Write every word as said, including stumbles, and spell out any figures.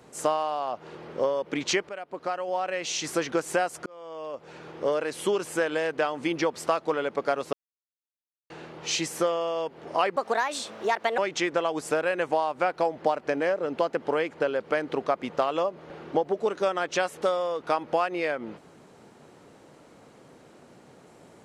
să uh, priceperea pe care o are și să-și găsească uh, resursele de a învinge obstacolele pe care o să și să aibă curaj, iar pe noi cei de la U S R ne va avea ca un partener în toate proiectele pentru capitală. Mă bucur că în această campanie